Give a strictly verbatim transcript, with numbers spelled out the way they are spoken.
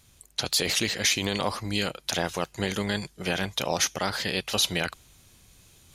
Tatsächlich erschienen auch mir drei Wortmeldungen während der Aussprache etwas merkwürdig.